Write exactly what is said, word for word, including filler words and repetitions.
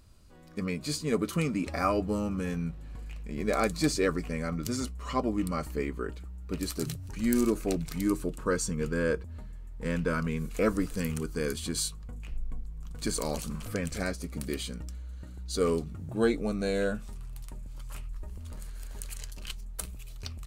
I mean, just, you know, between the album and, you know, I just everything. I'm, this is probably my favorite, but just a beautiful, beautiful pressing of that. And I mean, everything with that is just, just awesome. Fantastic condition. So great one there.